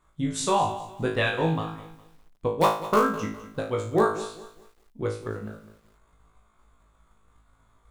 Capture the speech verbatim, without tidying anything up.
You saw, but Dad, oh my. But what heard you that was worse? Whispered another.